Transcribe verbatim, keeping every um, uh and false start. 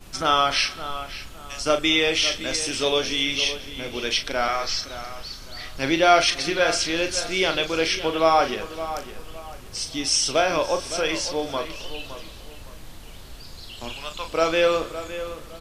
Znáš, zabiješ, nesci zoložíš, nebudeš krást. Nevydáš křivé svědectví a nebudeš podvádět. Cti svého otce i svou matku. On mu na to pravil,